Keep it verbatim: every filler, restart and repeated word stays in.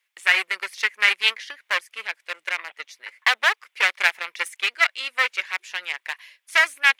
za jednego z trzech największych polskich aktorów dramatycznych, obok Piotra Franceskiego i Wojciecha Przoniaka, co znaczy